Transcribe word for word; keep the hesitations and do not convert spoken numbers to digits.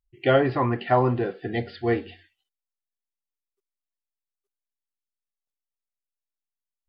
It goes on the calendar for next week.